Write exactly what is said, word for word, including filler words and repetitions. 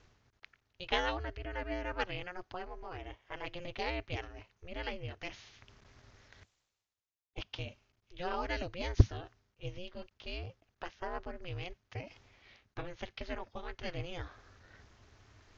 Y cada uno tira una piedra para arriba y no nos podemos mover. A la que le cae pierde. Mira la idiotez. Es que yo ahora lo pienso y digo que pasaba por mi mente para pensar que eso era un juego entretenido.